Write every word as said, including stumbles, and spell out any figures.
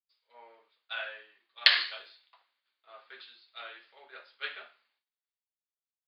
of a glass case uh, features a fold-out speaker